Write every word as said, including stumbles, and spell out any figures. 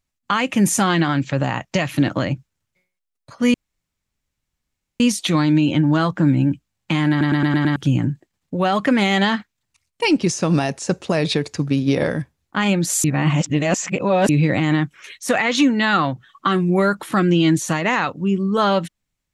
I can sign on for that, definitely. Please, please join me in welcoming Anna again. Welcome, Anna. Thank you so much. It's a pleasure to be here. I am so happy to you here, Anna. So as you know, on Work from the Inside Out, we love